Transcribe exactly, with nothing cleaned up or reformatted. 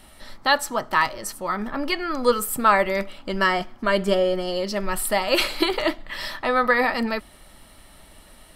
That's what that is for. I'm getting a little smarter in my, my day and age, I must say. I remember in my